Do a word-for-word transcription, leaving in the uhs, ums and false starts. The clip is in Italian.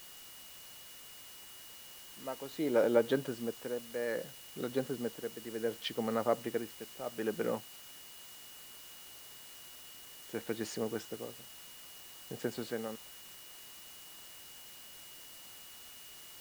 Ma così la, la gente smetterebbe, la gente smetterebbe di vederci come una fabbrica rispettabile, però, se facessimo queste cose. Nel senso, se non...